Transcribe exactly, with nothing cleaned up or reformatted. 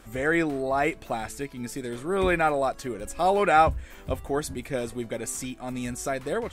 Very light plastic. You can see there's really not a lot to it. It's hollowed out, of course, because we've got a seat on the inside there, which